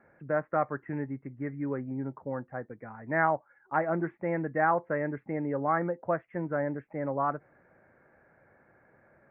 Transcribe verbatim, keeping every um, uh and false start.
the best opportunity to give you a unicorn type of guy. Now, I understand the doubts. I understand the alignment questions. I understand a lot of